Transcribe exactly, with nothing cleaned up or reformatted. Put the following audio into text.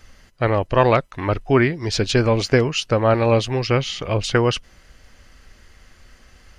En el pròleg, Mercuri, missatger dels déus, demana a les Muses el seu espòs.